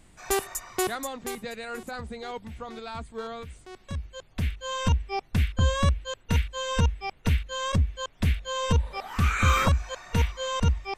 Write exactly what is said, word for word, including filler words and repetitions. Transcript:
Come on, Peter, there is something open from the last worlds.